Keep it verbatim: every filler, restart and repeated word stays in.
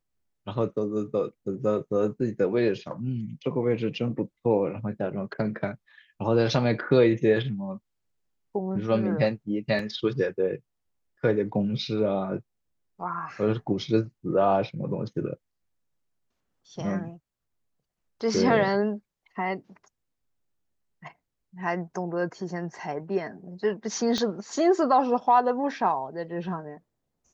然后走走走走走走到自己的位置上，嗯，这个位置真不错，然后假装看看，然后在上面刻一些什么，比公如说明式。天第一天书写，对，刻一些公式啊，哇，或者是古诗词啊什么东西的，嗯，天，这些对，人还还懂得提前踩点，这这心思心思倒是花的不少在这上面。